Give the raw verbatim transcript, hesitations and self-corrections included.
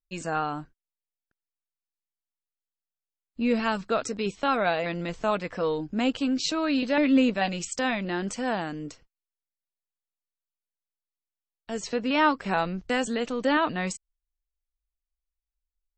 are. You have got to be thorough and methodical, making sure you don't leave any stone unturned. As for the outcome, there's little doubt no